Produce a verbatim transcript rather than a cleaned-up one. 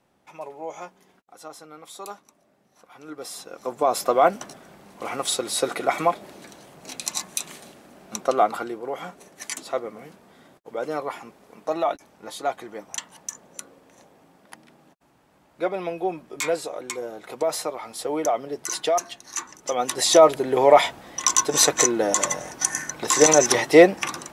أحمر بروحه على أساس إنه نفصله. راح نلبس قفاز طبعا، وراح نفصل السلك الأحمر، نطلع نخليه بروحه، نسحبه معي، وبعدين راح نطلع الأسلاك البيضاء. قبل ما نقوم بنزع الكباسر راح نسوي له عملية ديسشارج. طبعا الديسشارج اللي هو راح تمسك الاثنين الجهتين